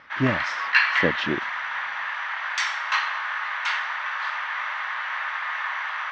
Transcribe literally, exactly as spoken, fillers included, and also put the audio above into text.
"Yes," said she.